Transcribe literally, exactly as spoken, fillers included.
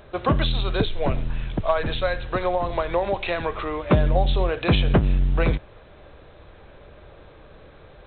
The purposes of this one, I decided to bring along my normal camera crew and also in addition bring